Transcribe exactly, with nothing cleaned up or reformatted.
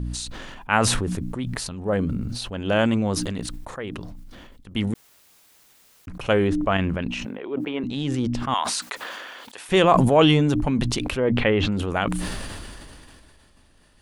as with the Greeks and Romans, when learning was in its cradle, to be clothed by invention. It would be an easy task to fill up volumes upon particular occasions without